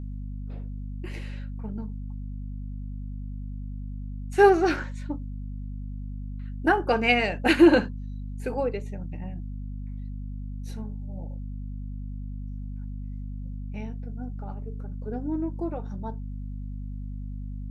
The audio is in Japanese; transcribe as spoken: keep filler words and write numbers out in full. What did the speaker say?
この、そうそうそう。なんかね、すごいですよね。そう。えーあとなんかあるかな。子供の頃ハマっ